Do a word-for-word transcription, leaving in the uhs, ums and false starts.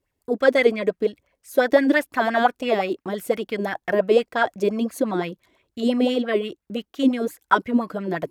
ഉപതെരഞ്ഞെടുപ്പിൽ സ്വതന്ത്ര സ്ഥാനാർത്ഥിയായി മത്സരിക്കുന്ന റെബേക്ക ജെന്നിംഗ്സുമായി ഇമെയിൽ വഴി വിക്കിന്യൂസ് അഭിമുഖം നടത്തി.